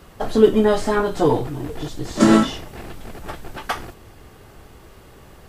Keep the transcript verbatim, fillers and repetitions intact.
Absolutely no sound at all, just this switch.